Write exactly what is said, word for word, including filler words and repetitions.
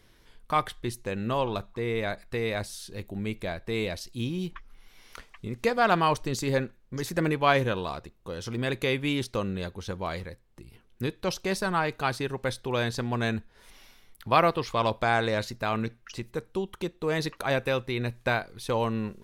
kaksi piste nolla T S, ei kun mikä, T S I, niin keväällä mä ostin siihen, sitä meni vaihdelaatikkoon, ja se oli melkein viisi tonnia, kun se vaihdettiin. Nyt tuossa kesän aikaan siinä rupesi tulemaan semmoinen varoitusvalo päälle, ja sitä on nyt sitten tutkittu. Ensin ajateltiin, että se on